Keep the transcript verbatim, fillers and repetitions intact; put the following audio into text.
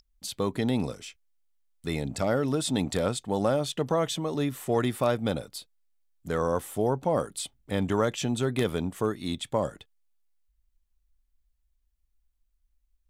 spoke in English. The entire listening test will last approximately forty-five minutes. There are four parts, and directions are given for each part.